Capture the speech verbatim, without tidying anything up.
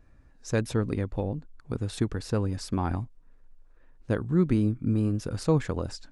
said Sir Leopold with a supercilious smile, that Ruby means a socialist,